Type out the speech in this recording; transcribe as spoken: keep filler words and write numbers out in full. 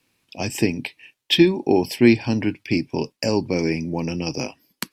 I think, two or three hundred people elbowing one another.